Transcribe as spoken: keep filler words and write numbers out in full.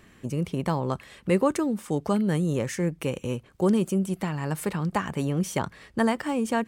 已经提到了，美国政府关门也是给国内经济带来了非常大的影响。那来看一下